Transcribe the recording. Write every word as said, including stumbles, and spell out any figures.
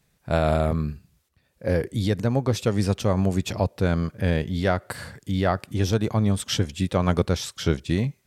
Um, jednemu gościowi zaczęła mówić o tym, jak, jak jeżeli on ją skrzywdzi, to ona go też skrzywdzi